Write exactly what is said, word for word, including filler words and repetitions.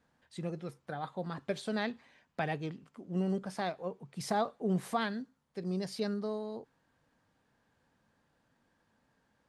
sino que tu trabajo más personal para que uno nunca sabe, o, o quizá un fan termine siendo